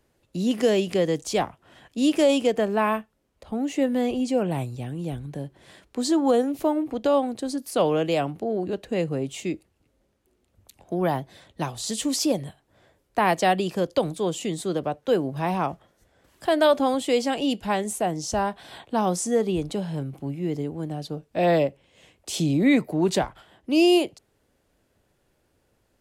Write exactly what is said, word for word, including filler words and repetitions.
一个一个的叫，一个一个的拉，同学们依旧懒洋洋的，不是纹风不动，就是走了两步又退回去。忽然老师出现了，大家立刻动作迅速的把队伍排好。看到同学像一盘散沙，老师的脸就很不悦的问他说：哎，体育股长，你